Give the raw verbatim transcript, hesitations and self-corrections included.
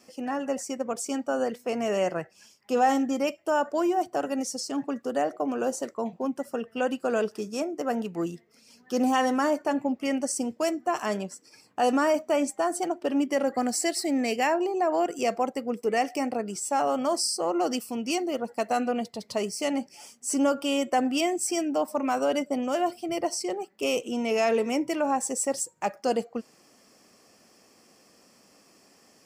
regional del siete por ciento del F N D R, que va en directo apoyo a esta organización cultural como lo es el conjunto folclórico Lolquillén de Panguipulli, quienes además están cumpliendo cincuenta años. Además, esta instancia nos permite reconocer su innegable labor y aporte cultural que han realizado, no solo difundiendo y rescatando nuestras tradiciones, sino que también siendo formadores de nuevas generaciones que innegablemente los hace ser actores culturales.